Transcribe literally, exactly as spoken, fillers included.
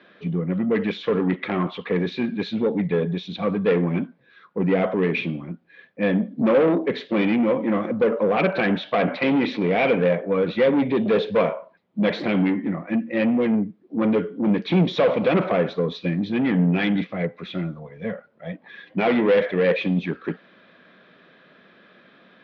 you do, and everybody just sort of recounts, okay, this is this is what we did, this is how the day went, or the operation went, and no explaining, no, you know, but a lot of times spontaneously out of that was, yeah, we did this, but next time we, you know, and and when when the when the team self-identifies those things, then you're ninety-five percent of the way there, right? Now your after actions, your